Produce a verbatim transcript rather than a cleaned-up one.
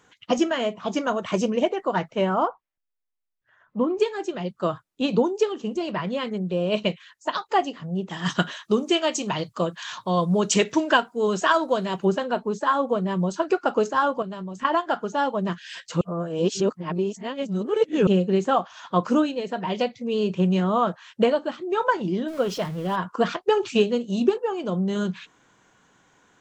다짐해, 다짐하고 다짐을 해야 될 것 같아요. 논쟁하지 말 것. 이 논쟁을 굉장히 많이 하는데 싸움까지 갑니다. 논쟁하지 말 것. 어, 뭐 제품 갖고 싸우거나 보상 갖고 싸우거나 뭐 성격 갖고 싸우거나 뭐 사랑 갖고 싸우거나 저의 시험이 눈으로 예, 그래서 어, 그로 인해서 말다툼이 되면 내가 그 한 명만 잃는 것이 아니라 그 한 명 뒤에는 이백 명이 넘는